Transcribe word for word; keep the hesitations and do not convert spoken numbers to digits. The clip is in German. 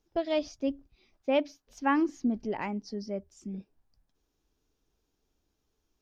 berechtigt, selbst Zwangsmittel einzusetzen.